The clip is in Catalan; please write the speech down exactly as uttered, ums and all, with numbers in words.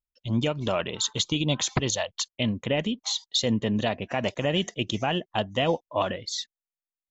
en lloc d'hores estiguin expressats en crèdits, s'entendrà que cada crèdit equival a deu hores.